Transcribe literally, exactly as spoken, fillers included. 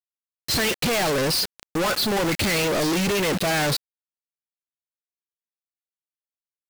Saint Careless once more became a leading advisor